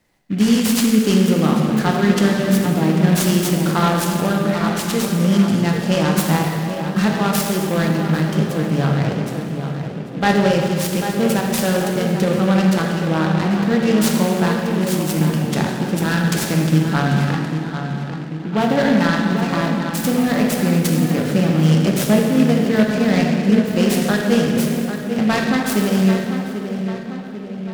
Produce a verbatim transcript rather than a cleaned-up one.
These two things alone, the coverage of diagnoses, can cause, or perhaps just mean enough chaos that hypoxia boring my kids would be alright. By the way, if you stick to those episodes and don't know what I'm talking about, I encourage you to scroll back to the season and catch up, because I'm just going to keep calling that. Whether or not you've had similar experiences with your family, it's likely that if you're a parent, you face hard things. And by proximity,